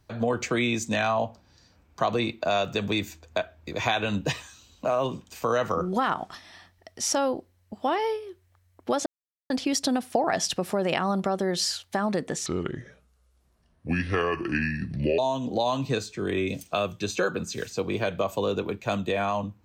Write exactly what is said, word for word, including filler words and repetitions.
More trees now, probably uh, than we've had in uh, forever. Wow. So why wasn't Houston a forest before the Allen brothers founded the city? We had a long, long history of disturbance here. So we had buffalo that would come down